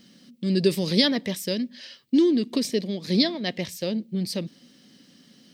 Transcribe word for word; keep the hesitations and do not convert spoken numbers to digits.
Nous ne devons rien à personne. Nous ne posséderons rien à personne. Nous ne sommes